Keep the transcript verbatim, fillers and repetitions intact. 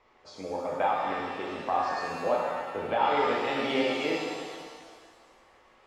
more about the unification process and what the value of an N B A is